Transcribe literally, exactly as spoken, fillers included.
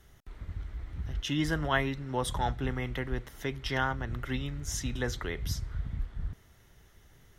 The cheese and wine was complemented with fig jam and green, seedless grapes.